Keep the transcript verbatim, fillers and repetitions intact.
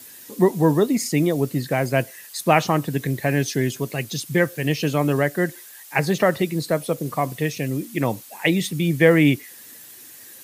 we're, we're really seeing it with these guys that splash onto the Contender Series with like just bare finishes on the record. As they start taking steps up in competition, you know, I used to be very